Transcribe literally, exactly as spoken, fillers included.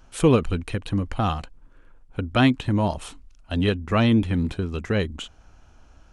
Philip had kept him apart, had banked him off, and yet drained him to the dregs.